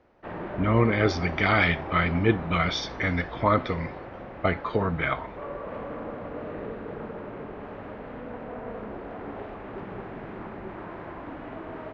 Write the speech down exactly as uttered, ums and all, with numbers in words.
known as The Guide by Midbus and The Quantum by Corbell.